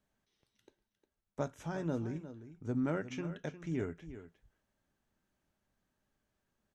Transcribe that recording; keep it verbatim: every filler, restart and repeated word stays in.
But finally the merchant appeared.